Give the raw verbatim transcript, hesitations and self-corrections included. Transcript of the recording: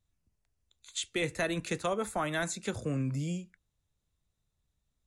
بهترین کتاب فایننسی که خوندی؟